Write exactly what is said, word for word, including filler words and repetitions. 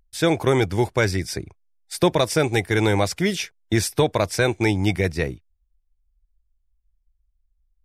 всем кроме двух позиций: стопроцентный коренной москвич и стопроцентный негодяй.